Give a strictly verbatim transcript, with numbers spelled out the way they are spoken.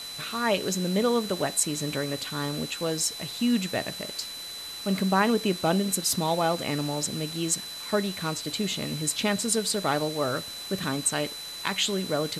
high, it was in the middle of the wet season during the time, which was a huge benefit. When combined with the abundance of small wild animals and McGee's hardy constitution, his chances of survival were, with hindsight, actually relatively